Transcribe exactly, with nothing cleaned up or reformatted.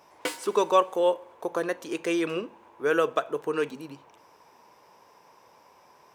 suka gorko koko natti e kaye mum welo baɗɗo ponoji ɗiɗi